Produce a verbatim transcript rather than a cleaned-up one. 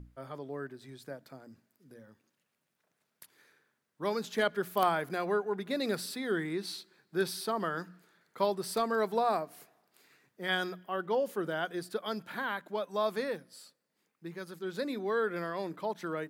uh, how the Lord has used that time there. Romans chapter five. Now, we're, we're beginning a series this summer called the Summer of Love. And our goal for that is to unpack what love is. Because if there's any word in our own culture right